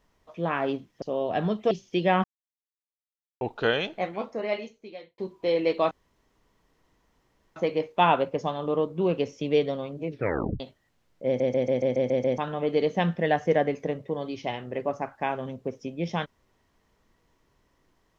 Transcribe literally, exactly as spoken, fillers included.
of Life, so, è molto realistica, Ok. è molto realistica in tutte le cose che fa, perché sono loro due che si vedono in Disney, eh, fanno vedere sempre la sera del trentuno dicembre cosa accadono in questi dieci anni.